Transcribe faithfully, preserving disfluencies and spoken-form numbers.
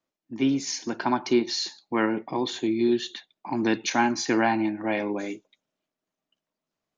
These locomotives were also used on the Trans-Iranian Railway.